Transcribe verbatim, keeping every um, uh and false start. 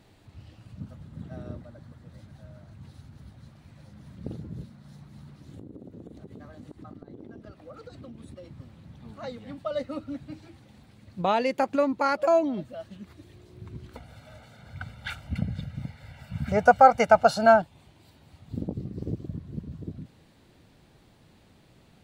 Uh, balag ko rin. Uh, sabi na kayo sa na, tinanggal ko. Ano to itong bus na ito? Hayop yung pala yun. Bali tatlong patong. Dito parte, tapos na.